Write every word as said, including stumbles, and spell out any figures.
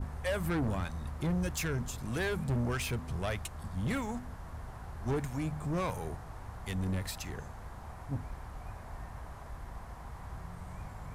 everyone in the church lived and worshiped like you, would we grow in the next year?